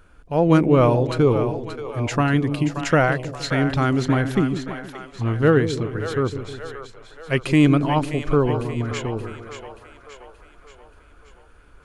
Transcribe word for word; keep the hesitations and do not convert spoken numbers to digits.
All went well till, in trying to keep the track at the same time as my feet on a very slippery surface, I came an awful pearl over my shoulder.